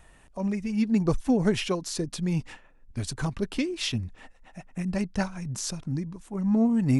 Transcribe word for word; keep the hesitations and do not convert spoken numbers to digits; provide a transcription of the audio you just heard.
Only the evening before, Schultz said to me, "There's a complication," and I died suddenly before morning.